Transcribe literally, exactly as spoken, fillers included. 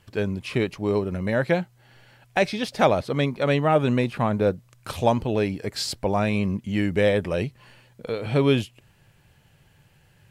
in the church world in America. Actually, just tell us. I mean, I mean, rather than me trying to clumpily explain you badly, uh, who is